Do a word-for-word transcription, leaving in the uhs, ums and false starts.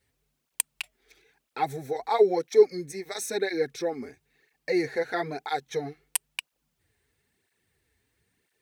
Avuvɔ awɔ tso ŋdi va se ɖe ɣetrɔ me eye xexea me atsɔ.